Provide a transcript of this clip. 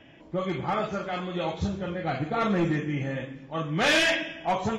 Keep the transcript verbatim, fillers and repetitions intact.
क्योंकि भारत सरकार मुझे ऑक्शन करने का अधिकार नहीं देती है और मैं ऑक्शन